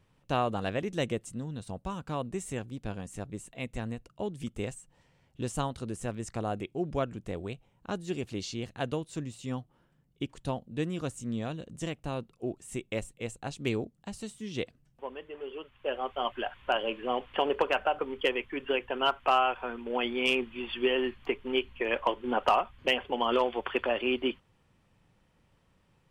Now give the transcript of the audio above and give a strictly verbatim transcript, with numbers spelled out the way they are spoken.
Tard dans la vallée de la Gatineau ne sont pas encore desservis par un service Internet haute vitesse, le Centre de services scolaires des Hauts-Bois de l'Outaouais a dû réfléchir à d'autres solutions. Écoutons Denis Rossignol, directeur au C S S H B O, à ce sujet. On va mettre des mesures différentes en place. Par exemple, si on n'est pas capable de communiquer avec eux directement par un moyen visuel, technique, euh, ordinateur, bien à ce moment-là, on va préparer des